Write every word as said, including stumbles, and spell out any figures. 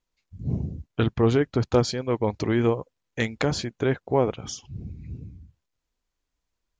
El proyecto está siendo construido en casi tres cuadras.